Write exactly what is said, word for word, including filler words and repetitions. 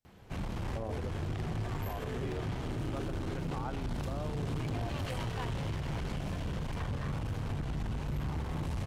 اه عربيه بلد المعلم بقى